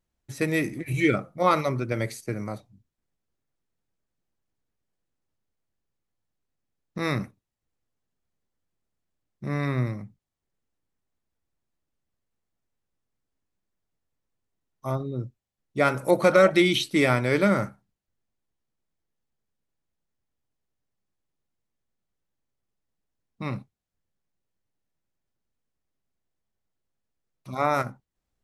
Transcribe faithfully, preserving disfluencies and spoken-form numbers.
Seni üzüyor. O anlamda demek istedim ben. Hmm, hmm, anladım. Yani o kadar değişti yani öyle mi? Hmm. Ha,